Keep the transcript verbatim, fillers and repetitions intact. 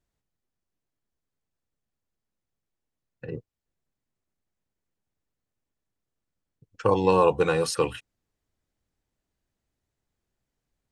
أيوة. ان شاء الله ربنا ييسر الخير.